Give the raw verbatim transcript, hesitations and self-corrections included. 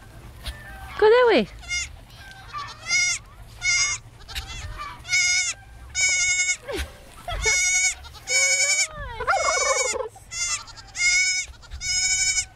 Go that way.